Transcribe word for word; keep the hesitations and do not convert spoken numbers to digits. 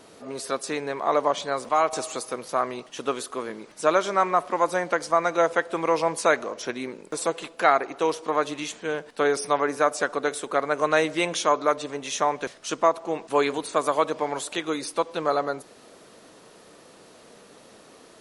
administracyjnym, ale właśnie na walce z przestępcami środowiskowymi. Zależy nam na wprowadzeniu tak zwanego efektu mrożącego, czyli wysokich kar i to już wprowadziliśmy, to jest nowelizacja kodeksu karnego, największa od lat dziewięćdziesiątych. W przypadku województwa zachodniopomorskiego istotnym elementem